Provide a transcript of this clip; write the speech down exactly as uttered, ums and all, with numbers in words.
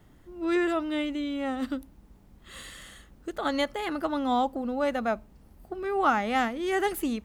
อุ้ยทำไงดีอ่ะคือตอนเนี้ยเต้มันก็มาง้อกูนะเว้ยแต่แบบกูไม่ไหวอ่ะเหี้ยทั้งสี่